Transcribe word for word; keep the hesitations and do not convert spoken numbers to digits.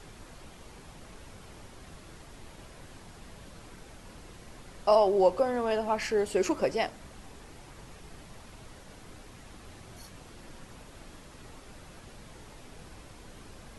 哦，我个人认为的话是随处可见。